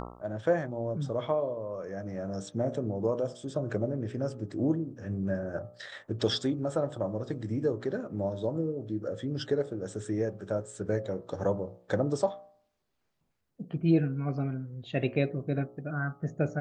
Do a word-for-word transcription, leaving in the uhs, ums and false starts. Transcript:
انا فاهم. هو بصراحة يعني انا سمعت الموضوع ده، خصوصا كمان ان في ناس بتقول ان التشطيب مثلا في العمارات الجديدة وكده معظمه بيبقى فيه مشكلة في الاساسيات بتاعة السباكة والكهرباء. الكلام ده صح؟ كتير معظم الشركات وكده بتبقى بتستسهل